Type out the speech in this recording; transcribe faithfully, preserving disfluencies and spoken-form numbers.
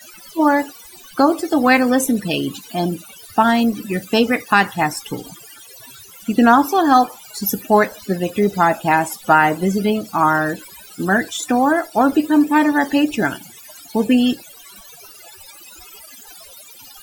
Or go to the Where to Listen page and find your favorite podcast tool. You can also help to support the Victory Podcast by visiting our merch store or become part of our Patreon. We'll be